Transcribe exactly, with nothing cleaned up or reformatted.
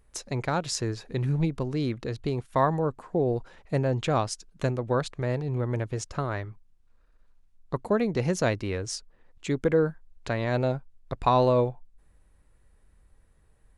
and goddesses in whom he believed as being far more cruel and unjust than the worst men and women of his time. According to his ideas, Jupiter, Diana, Apollo,